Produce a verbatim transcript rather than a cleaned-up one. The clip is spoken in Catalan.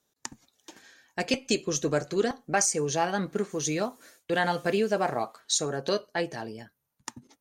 Aquest tipus d'obertura va ser usada amb profusió durant el període barroc, sobretot a Itàlia.